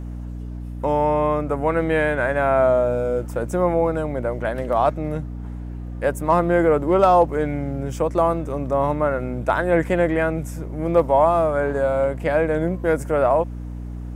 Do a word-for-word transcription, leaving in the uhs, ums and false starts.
Und da wohnen wir in einer Zwei-Zimmer-Wohnung mit einem kleinen Garten. Jetzt machen wir gerade Urlaub in Schottland und da haben wir einen Daniel kennengelernt. Wunderbar, weil der Kerl, der nimmt mir jetzt gerade auf.